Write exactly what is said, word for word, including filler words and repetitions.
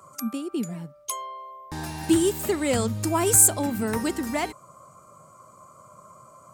Baby rub. Be thrilled twice over with Red